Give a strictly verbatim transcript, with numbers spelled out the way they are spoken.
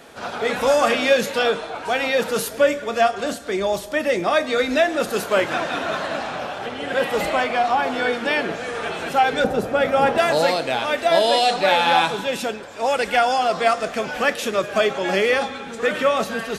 Before he used to, when he used to speak without lisping or spitting, I knew him then, Mister Speaker. Mister Speaker, I knew him then. So, Mister Speaker, I don't order. think, I don't think the, the opposition ought to go on about the complexion of people here, because, Mister